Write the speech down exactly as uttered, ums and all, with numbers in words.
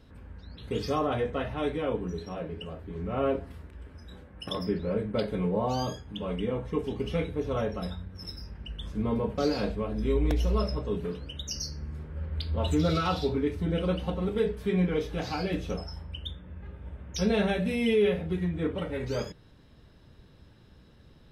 Okay, shout out هي طاي حاجة وأقول لك هاي اللي ترى في مال ربي يبارك باك انوار باقية وشوفوا كل شيء كيفاش راهي طايحة. ما ما بقالهاش واحد اليومين ان شاء الله تحط الجو. راه فيما نعرفوا بلي تولي غير تحط البيض تفيني العش تاعها على يتشرح. انا هادي حبيت ندير برك هكذا.